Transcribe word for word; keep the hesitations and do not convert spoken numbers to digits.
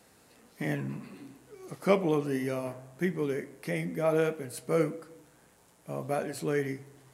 And a couple of the uh, people that came, got up and spoke uh, about this lady